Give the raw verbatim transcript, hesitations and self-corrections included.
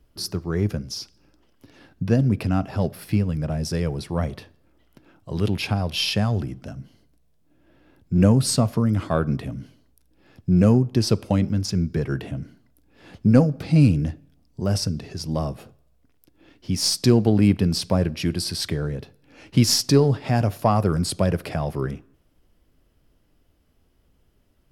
the ravens. Then we cannot help feeling that Isaiah was right. A little child shall lead them. No suffering hardened him. No disappointments embittered him. No pain lessened his love. He still believed in spite of Judas Iscariot. He still had a father in spite of Calvary.